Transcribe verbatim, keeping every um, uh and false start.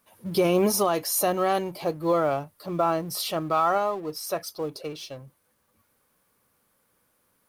Games like Senran Kagura combines Chambara with sexploitation.